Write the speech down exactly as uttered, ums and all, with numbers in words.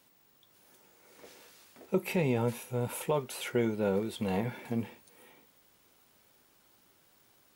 Okay, I've uh, flogged through those now, and